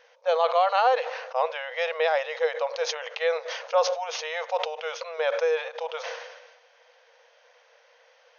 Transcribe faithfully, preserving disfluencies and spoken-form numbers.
Denne karen her, han duger med Eirik Høytomt til sulken fra spor syv på to tusen meter... to tusen